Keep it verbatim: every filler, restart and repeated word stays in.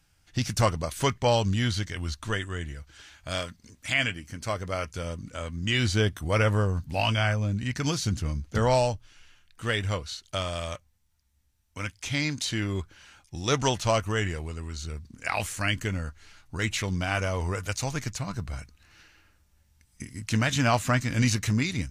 He could talk about football, music. It was great radio. Uh, Hannity can talk about uh, uh, music, whatever, Long Island. You can listen to them. They're all great hosts. Uh, when it came to liberal talk radio, whether it was uh, Al Franken or Rachel Maddow, that's all they could talk about. You can imagine Al Franken, and he's a comedian.